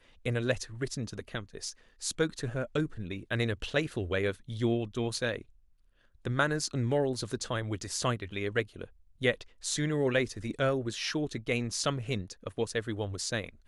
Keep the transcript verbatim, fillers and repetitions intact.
in a letter written to the Countess, spoke to her openly and in a playful way of your D'Orsay. The manners and morals of the time were decidedly irregular, yet sooner or later the Earl was sure to gain some hint of what everyone was saying,